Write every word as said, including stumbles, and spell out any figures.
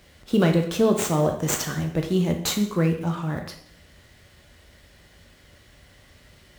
He might have killed Saul at this time, but he had too great a heart.